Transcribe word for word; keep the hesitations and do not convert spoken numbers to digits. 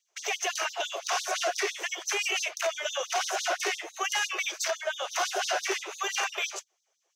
छोड़ो, गुलामी छोड़ो, गुलामी